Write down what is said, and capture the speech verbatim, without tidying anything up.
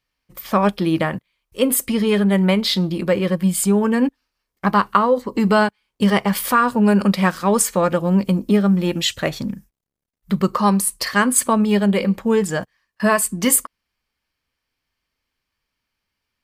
Thought Leadern, inspirierenden Menschen, die über ihre Visionen, aber auch über ihre Erfahrungen und Herausforderungen in ihrem Leben sprechen. Du bekommst transformierende Impulse, hörst Diskussionen